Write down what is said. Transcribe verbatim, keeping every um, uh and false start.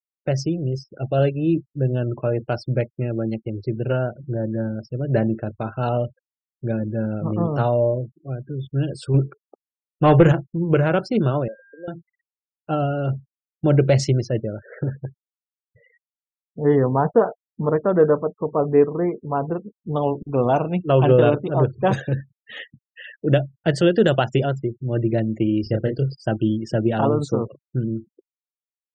pesimis, apalagi dengan kualitas back-nya banyak yang cedera, nggak ada siapa Dani Carvajal, nggak ada uh-uh. Militao. Wah, itu sebenarnya sulit. Mau berha- berharap sih mau ya, cuma uh, mode pesimis aja lah. Iya, masa mereka udah dapat Copa del Rey, Madrid nol gelar nih, nol gelar. Udah Ancelotti udah pasti out sih, mau diganti siapa itu Sabi Sabi Alonso. Hmm.